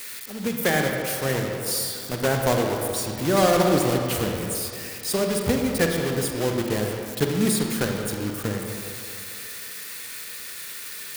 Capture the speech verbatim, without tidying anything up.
I'm a big fan of trains. My grandfather worked for C P R, and I always liked trains. So I was paying attention when this war began to the use of trains in Ukraine.